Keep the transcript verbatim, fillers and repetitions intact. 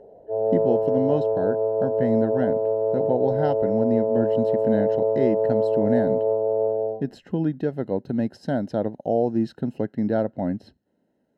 People, for the most part, are paying their rent. But what will happen when the emergency financial aid comes to an end? It's truly difficult to make sense out of all these conflicting data points.